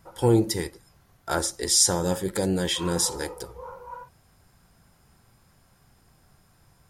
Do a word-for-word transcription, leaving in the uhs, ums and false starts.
appointed as a South African national selector.